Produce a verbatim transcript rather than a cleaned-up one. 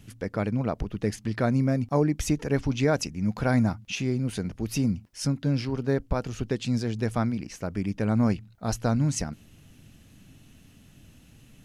pe care nu l-a putut explica nimeni, au lipsit refugiații din Ucraina și ei nu sunt puțini. Sunt în jur de patru sute cincizeci de familii stabilite la noi. Asta nu înseamnă